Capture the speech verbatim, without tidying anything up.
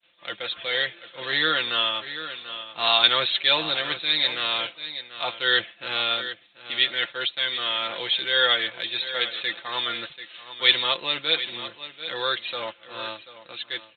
our best player over here, and uh, uh, I know his skills and everything. And uh, after uh, he beat me the first time, uh, Osha there, I, I just tried to stay calm and wait him out a little bit, and it worked. So uh, that was good.